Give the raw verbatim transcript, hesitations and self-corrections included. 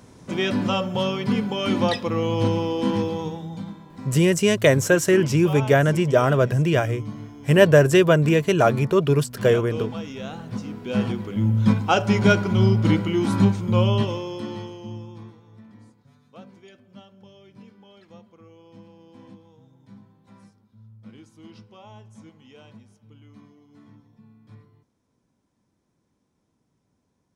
ответ на мой немой вопрос। जीअं जीअं cancer cell जीव विज्ञान जी ॼाण वधंदी आहे, हिन दर्जेबंदीअ खे लाॻीतो दुरुस्त कयो वेंदो।